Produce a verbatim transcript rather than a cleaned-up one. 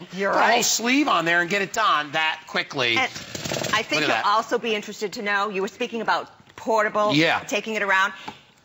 You're right. The whole sleeve on there and get it done that quickly. And I think you'll that. also be interested to know, you were speaking about portable, yeah. taking it around.